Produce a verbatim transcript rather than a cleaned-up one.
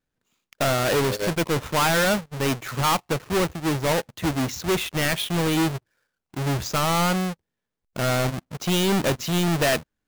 Uh, it was typical Flyer. They dropped the fourth result to the Swiss National League Lausanne um, team, a team that